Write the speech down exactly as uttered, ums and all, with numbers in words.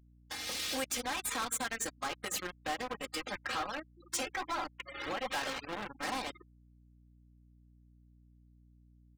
Would tonight's house hunters have liked this room better with a different color? Take a look. What about a room red?